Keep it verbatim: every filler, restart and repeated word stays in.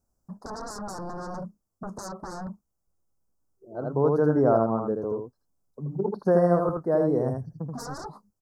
यार बहुत जल्दी हार मान देते हो। बुक्स है और क्या ही है।